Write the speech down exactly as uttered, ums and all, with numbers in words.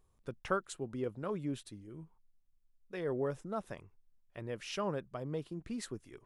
The Turks will be of no use to you. They are worth nothing, and have shown it by making peace with you.